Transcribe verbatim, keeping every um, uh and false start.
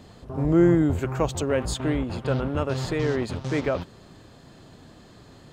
moved across to Red Screes, you've done another series of big ups.